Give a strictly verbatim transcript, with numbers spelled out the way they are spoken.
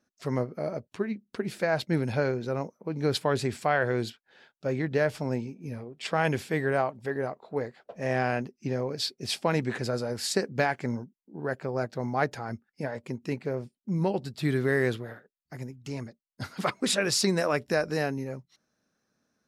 from a, a pretty, pretty fast moving hose. I don't, wouldn't go as far as say fire hose, but you're definitely, you know, trying to figure it out, figure it out quick. And, you know, it's, it's funny because as I sit back and recollect on my time, you know, I can think of multitude of areas where I can think, damn it, if I wish I'd have seen that like that then, you know.